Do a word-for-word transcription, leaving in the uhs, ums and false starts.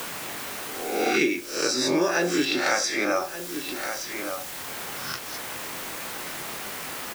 Okay, das ist nur ein Flüchtigkeitsfehler. Ein Flüchtigkeitsfehler.